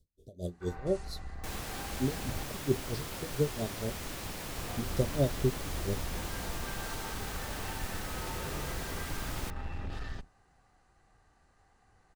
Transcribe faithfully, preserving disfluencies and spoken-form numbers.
pas mal de ventes, mais beaucoup de projets très d'argent, notamment en Côte d'Ivoire.